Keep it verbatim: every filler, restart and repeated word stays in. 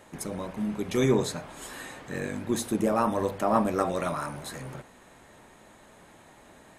insomma comunque gioiosa, eh, in cui studiavamo, lottavamo e lavoravamo sempre.